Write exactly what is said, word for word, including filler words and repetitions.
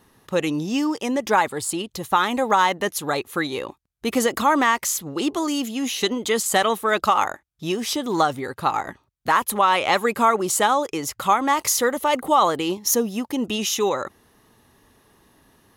putting you in the driver's seat to find a ride that's right for you. Because at CarMax, we believe you shouldn't just settle for a car. You should love your car. That's why every car we sell is CarMax certified quality, so you can be sure.